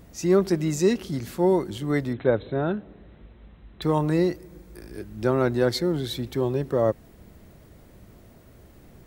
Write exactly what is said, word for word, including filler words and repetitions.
Si on te disait qu'il faut jouer du clavecin, tourner dans la direction où je suis tourné par